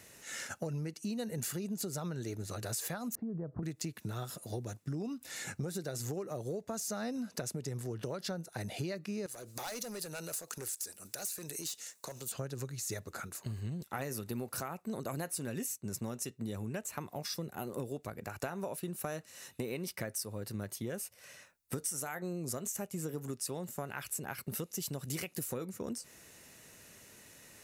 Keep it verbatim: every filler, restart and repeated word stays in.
und mit ihnen in Frieden zusammenleben soll. Das Fernziel der Politik nach Robert Blum müsse das Wohl Europas sein, das mit dem Wohl Deutschlands einhergehe, weil beide miteinander verknüpft sind. Und das, finde ich, kommt uns heute wirklich sehr bekannt vor. Mhm. Also Demokraten und auch Nationalisten des neunzehnten Jahrhunderts haben auch schon an Europa gedacht. Da haben wir auf jeden Fall eine Ähnlichkeit zu heute, Matthias. Würdest du sagen, sonst hat diese Revolution von achtzehnhundertachtundvierzig noch direkte Folgen für uns?